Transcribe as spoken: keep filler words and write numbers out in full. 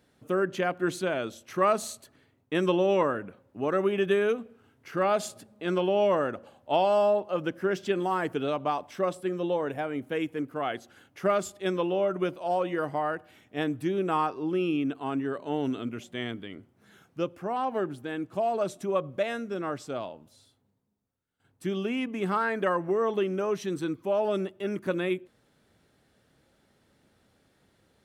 The third chapter says, trust in the Lord. What are we to do? Trust in the Lord. All of the Christian life is about trusting the Lord, having faith in Christ. Trust in the Lord with all your heart, and do not lean on your own understanding. The Proverbs then call us to abandon ourselves, to leave behind our worldly notions and fallen inclination.